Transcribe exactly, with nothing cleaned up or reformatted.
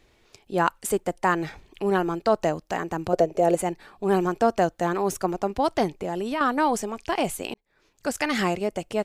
Ja sitten tämän unelman toteuttajan, tämän potentiaalisen unelman toteuttajan uskomaton potentiaali jää nousematta esiin, koska ne häiriötekijät